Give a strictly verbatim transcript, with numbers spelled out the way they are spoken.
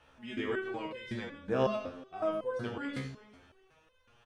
The original location in Manila, uh, of course, there were